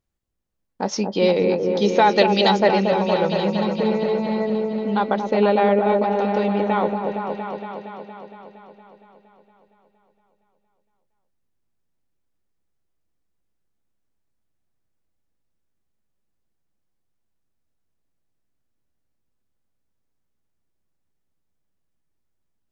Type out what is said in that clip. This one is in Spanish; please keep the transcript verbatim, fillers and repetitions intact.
Así que quizá termina saliendo como lo mismo que una parcela, la verdad, con tantos invitados.